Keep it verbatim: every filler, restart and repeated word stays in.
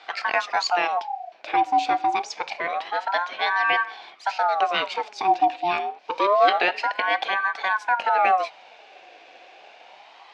Tagesverstand. Tausendschaffe Selbstvertrauen und hoffe an Teilnehmern, sich in die Gesellschaft zu integrieren. Indem hier in Deutschland anerkennen Tanzen könne man sich